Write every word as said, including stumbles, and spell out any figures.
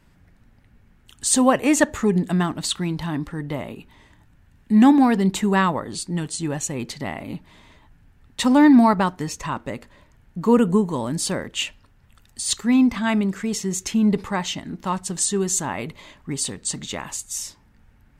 So what is a prudent amount of screen time per day? No more than two hours, notes U S A Today. To learn more about this topic, go to Google and search. Screen time increases teen depression, thoughts of suicide, research suggests.